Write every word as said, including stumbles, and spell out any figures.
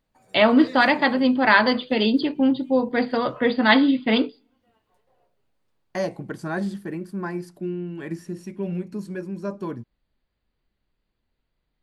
É uma história a cada temporada diferente, com, tipo, perso personagens diferentes. É, com personagens diferentes, mas com eles reciclam muito os mesmos atores.